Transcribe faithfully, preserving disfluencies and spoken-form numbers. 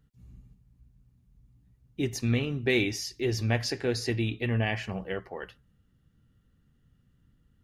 Its main base is Mexico City International Airport.